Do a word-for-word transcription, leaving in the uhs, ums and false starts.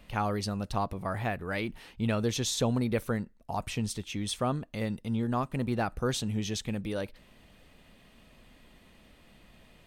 calories on the top of our head, right? You know, there's just so many different options to choose from, and and you're not going to be that person who's just going to be like,